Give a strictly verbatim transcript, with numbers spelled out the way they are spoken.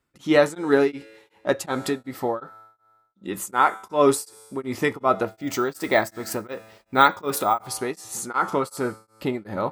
he hasn't really attempted before. It's not close when you think about the futuristic aspects of it. Not close to Office Space. It's not close to King of the Hill.